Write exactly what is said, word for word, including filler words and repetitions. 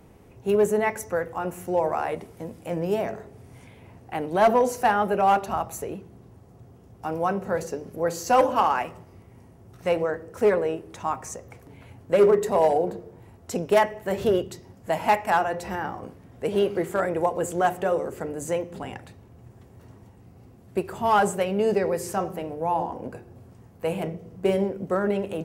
He was an expert on fluoride in, in the air. And levels found at autopsy on one person were so high, they were clearly toxic. They were told to get the heat the heck out of town, the heat referring to what was left over from the zinc plant, because they knew there was something wrong. They had been burning a